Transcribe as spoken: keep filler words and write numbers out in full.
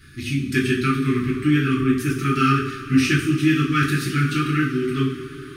dici, intercettato con la pattuglia della polizia stradale, riuscì a fuggire dopo essersi lanciato nel vuoto